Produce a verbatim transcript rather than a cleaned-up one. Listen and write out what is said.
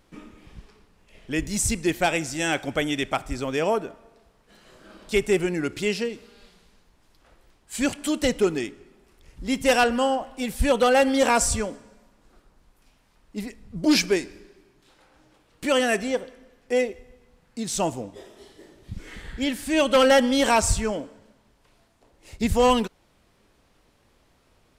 les disciples des pharisiens accompagnés des partisans d'Hérode, qui étaient venus le piéger, furent tout étonnés. Littéralement, ils furent dans l'admiration, ils, bouche bée, plus rien à dire, et ils s'en vont. Ils furent dans l'admiration. Il faut rendre